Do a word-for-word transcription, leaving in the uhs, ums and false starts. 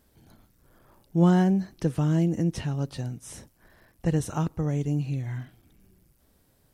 one divine intelligence that is operating here.